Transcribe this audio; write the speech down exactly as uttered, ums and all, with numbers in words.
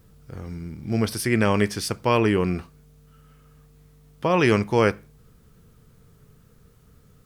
Mun mielestä siinä on itse asiassa paljon, paljon koettu